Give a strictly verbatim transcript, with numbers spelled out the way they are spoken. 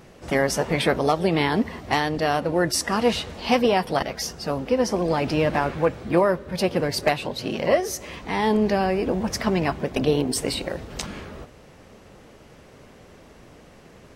There's a picture of a lovely man and uh, the word Scottish heavy athletics. So give us a little idea about what your particular specialty is and uh, you know, what's coming up with the games this year.